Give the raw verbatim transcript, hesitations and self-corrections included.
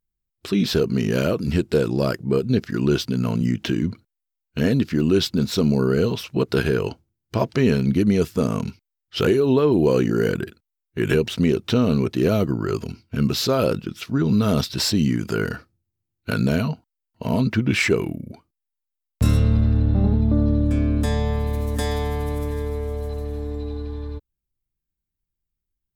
Please help me out and hit that like button if you're listening on YouTube. And if you're listening somewhere else, what the hell? Pop in, give me a thumb. Say hello while you're at it. It helps me a ton with the algorithm, and besides, it's real nice to see you there. And now, on to the show.